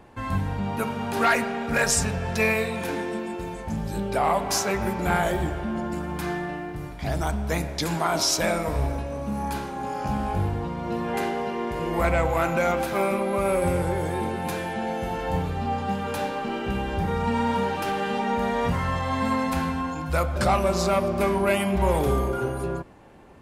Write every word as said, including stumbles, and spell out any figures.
The bright, blessed day, the dark, sacred night, and I think to myself, what a wonderful world. The colors of the rainbow